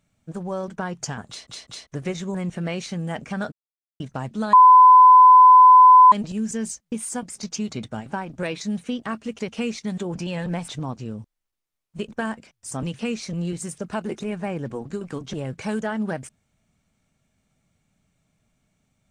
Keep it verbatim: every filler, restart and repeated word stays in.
The world by touch. The visual information that cannot be by blind users is substituted by vibration feed application and audio mesh module. VicBack Sonication uses the publicly available Google Geocoding web